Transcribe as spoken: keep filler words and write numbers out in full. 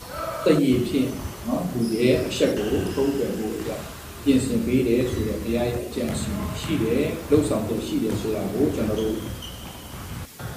တရေဖြင့်နော်လူရဲ့အချက်ကိုထုံးပြန်ဖို့အတွက်ပြင်ဆင်ပေးတယ်ဆိုတော့တရားရဲ့အကျင့်ရှိတယ်လှုပ်ဆောင်ဖို့ရှိတယ်ဆိုတာကိုကျွန်တော်တို့